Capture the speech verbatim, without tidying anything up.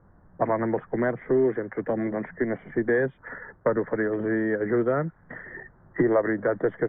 parlant amb els comerços i amb tothom doncs, que ho necessités per oferir-los ajuda. I la veritat és que